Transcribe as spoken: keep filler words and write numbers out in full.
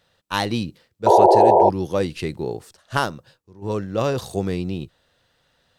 علی به خاطر دروغایی که گفت هم روح الله خمینی